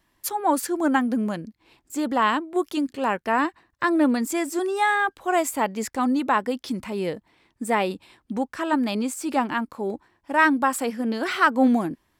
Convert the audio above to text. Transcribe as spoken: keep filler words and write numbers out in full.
समाव सोमोनांदोंमोन जेब्ला बुकिं क्लार्कआ आंनो मोनसे जुनिया फरायसा डिसकाउन्टनि बागै खिन्थायो, जाय बुक खालामनायनि सिगां आंखौ रां बासायहोनो हागौमोन!